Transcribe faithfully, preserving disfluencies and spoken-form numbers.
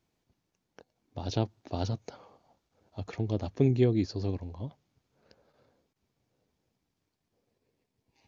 맞아, 맞았다. 아, 그런가? 나쁜 기억이 있어서 그런가?